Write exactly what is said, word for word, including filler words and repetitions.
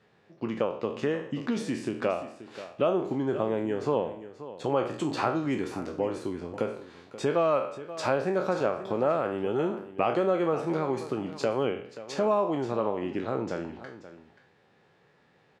우리가 어떻게 이끌 수 있을까라는 고민의 방향이어서 정말 이렇게 좀 자극이 됐습니다, 머릿속에서. 그러니까 제가 잘 생각하지 않거나 아니면은 막연하게만 생각하고 있었던 입장을 체화하고 있는 사람하고 얘기를 하는 자리입니다.